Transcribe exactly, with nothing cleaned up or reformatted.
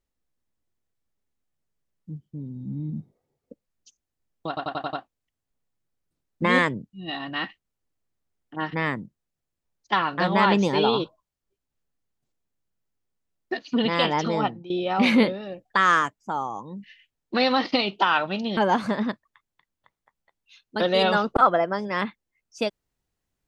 น่านเหนือนะอ่ะน่านสามจังหวัดไม่เหนือหรอมันแค่จังหวัดเดียวตากสองไม่ไม่ตากไม่เหนือเมื่อกี้น้องตอบอะไรบ้างนะเชียง